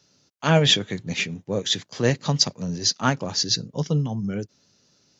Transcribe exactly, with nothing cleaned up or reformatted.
Iris recognition works with clear contact lenses, eyeglasses, and other non-mirror devices.